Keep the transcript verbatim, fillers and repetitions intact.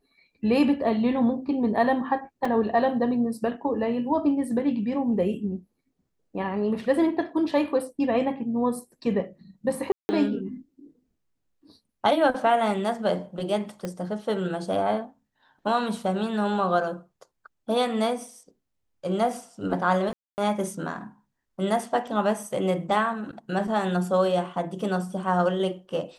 ليه بتقللوا ممكن من ألم؟ حتى لو الألم ده بالنسبة لكم قليل، هو بالنسبة لي كبير ومضايقني. يعني مش لازم انت تكون شايفه يا ستي بعينك ان هو كده، بس حس بيا. مم. ايوه فعلا الناس بقت بجد بتستخف بالمشاعر، هما مش فاهمين ان هما غلط. هي الناس الناس ما اتعلمتش انها تسمع. الناس فاكرة بس ان الدعم مثلا نصايح، هديكي نصيحة، هقولك